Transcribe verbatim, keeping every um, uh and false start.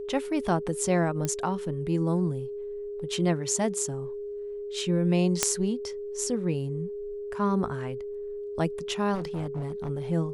Jeffrey thought that Sarah must often be lonely, but she never said so. She remained sweet, serene, calm-eyed, like the child he had met on the hill.